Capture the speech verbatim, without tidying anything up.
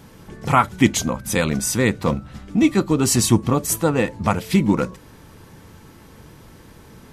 praktično celim svetom, nikako da se suprotstave, bar figurativno,